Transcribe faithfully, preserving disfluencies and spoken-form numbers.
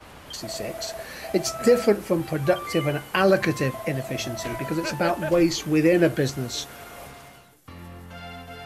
sixty-six. It's different from productive and allocative inefficiency because it's about waste within a business